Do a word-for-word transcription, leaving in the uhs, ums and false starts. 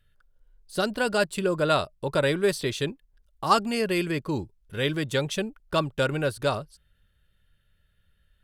సంత్రాగాచ్చిలో గల ఒక railway station ఆగ్నేయ రైల్వేకు రైల్వే జంక్షన్ కమ్ టెర్మినస్గా.